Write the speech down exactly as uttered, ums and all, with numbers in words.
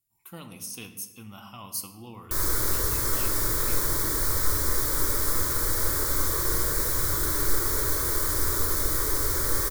currently sits in the House of Lords.